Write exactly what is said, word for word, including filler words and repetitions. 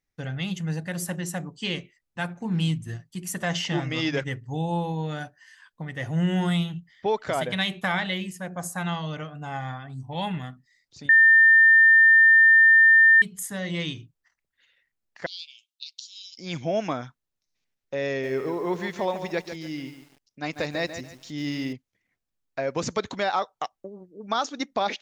futuramente, mas eu quero saber, sabe o quê? Da comida. O que que você tá achando? A Comida. comida é boa? A comida é ruim? Pô, Eu sei que cara, na Itália aí você vai passar na, Euro- na- em Roma, sim. pizza, e aí? Ca- Em Roma, é, eu, eu ouvi falar um vídeo aqui na internet que é, você pode comer a- a- o, o máximo de pasta